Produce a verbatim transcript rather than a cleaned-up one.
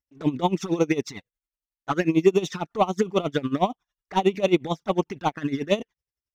একদম ধ্বংস করে দিয়েছে। তাদের নিজেদের স্বার্থ হাসিল করার জন্য কারি, কারি বস্তাভর্তি টাকা নিজেদের